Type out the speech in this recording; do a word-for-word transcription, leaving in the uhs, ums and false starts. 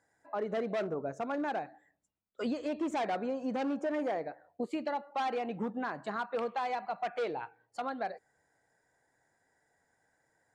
और इधर ही बंद होगा, समझ में आ रहा है। तो ये एक ही साइड, अब ये इधर नीचे नहीं जाएगा। उसी तरफ पैर यानी घुटना जहां पे होता है आपका पटेला, समझ में आ रहा है।